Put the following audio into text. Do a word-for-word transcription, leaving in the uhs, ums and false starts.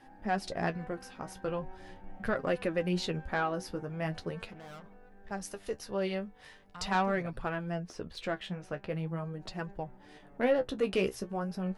past Addenbrooke's Hospital, girt like a Venetian palace with a mantling canal, past the Fitzwilliam, towering upon immense obstructions like any Roman temple, right up to the gates of one's own